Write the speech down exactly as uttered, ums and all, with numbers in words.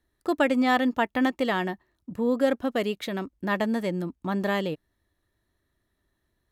തെക്കുപടിഞ്ഞാറൻ പട്ടണത്തിലാണ് ഭൂഗർഭ പരീക്ഷണം നടന്നതെന്നും മന്ത്രാലയം